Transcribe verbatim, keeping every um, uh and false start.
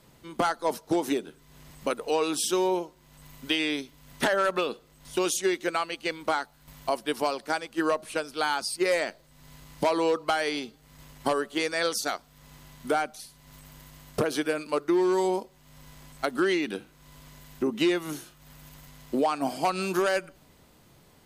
impact of COVID, but also the terrible socioeconomic impact of the volcanic eruptions last year, followed by Hurricane Elsa, that President Maduro agreed to give one hundred